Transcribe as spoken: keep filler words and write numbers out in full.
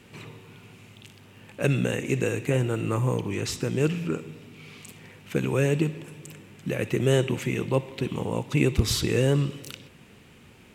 أما إذا كان النهار يستمر فالواجب الاعتماد في ضبط مواقيت الصيام